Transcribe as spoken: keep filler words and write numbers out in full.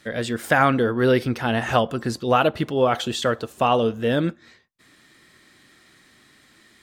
as your founder really can kind of help, because a lot of people will actually start to follow them